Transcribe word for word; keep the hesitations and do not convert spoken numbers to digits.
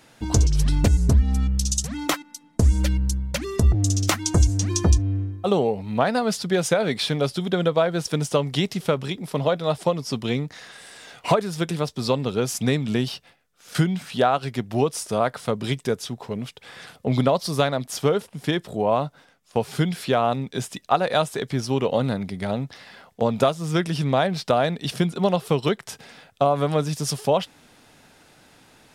Hallo, mein Name ist Tobias Herwig. Schön, dass du wieder mit dabei bist, wenn es darum geht, die Fabriken von heute nach vorne zu bringen. Heute ist wirklich was Besonderes, nämlich fünf Jahre Geburtstag Fabrik der Zukunft. Um genau zu sein, am zwölften Februar vor fünf Jahren ist die allererste Episode online gegangen. Und das ist wirklich ein Meilenstein. Ich finde es immer noch verrückt, äh, wenn man sich das so vorstellt.